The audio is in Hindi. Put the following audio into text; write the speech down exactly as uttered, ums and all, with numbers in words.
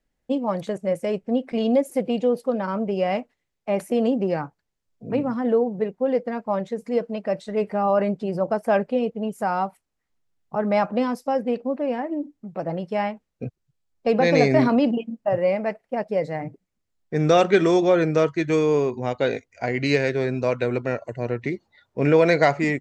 इतनी कॉन्शियसनेस है, इतनी क्लीनेस्ट सिटी जो उसको नाम दिया है, ऐसे नहीं दिया भाई। हम्म, वहां लोग बिल्कुल इतना कॉन्शियसली अपने कचरे का और इन चीजों का, सड़कें इतनी साफ। और मैं अपने आसपास देखूं तो यार पता नहीं क्या है, कई बार नहीं तो लगता है नहीं, हम ही ब्लेम कर रहे हैं, बट क्या किया जाए। इंदौर के लोग और इंदौर की जो वहाँ का आइडिया है, जो इंदौर डेवलपमेंट अथॉरिटी, उन लोगों ने काफी